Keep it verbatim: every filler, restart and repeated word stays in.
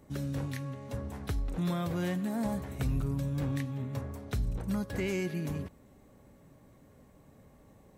මවන හැඟුම් නොතේරි